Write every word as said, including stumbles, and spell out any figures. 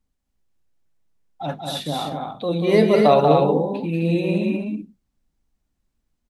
अच्छा, तो ये बताओ कि